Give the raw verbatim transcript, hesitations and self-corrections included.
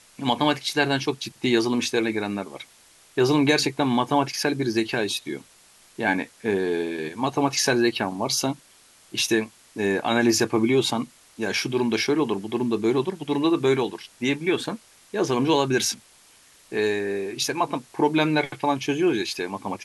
Matematikçilerden çok ciddi yazılım işlerine girenler var. Yazılım gerçekten matematiksel bir zeka istiyor. Yani e, matematiksel zekan varsa işte e, analiz yapabiliyorsan ya şu durumda şöyle olur, bu durumda böyle olur, bu durumda da böyle olur diyebiliyorsan yazılımcı olabilirsin. E, işte matem problemler falan çözüyoruz ya işte matematik.